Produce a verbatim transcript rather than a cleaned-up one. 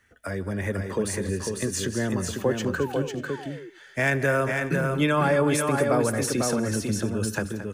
I went ahead and posted his Instagram on the fortune cookie. And, um, and um, you know, I always think about when I see someone who can do those types of